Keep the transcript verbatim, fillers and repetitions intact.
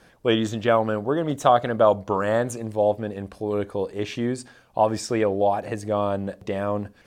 Ladies and gentlemen, we're going to be talking about brands' involvement in political issues. Obviously, a lot has gone down